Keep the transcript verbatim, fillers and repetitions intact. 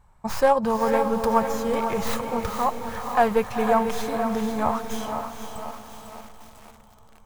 Le lanceur de relève droitier est sous contrat avec les Yankees de New York.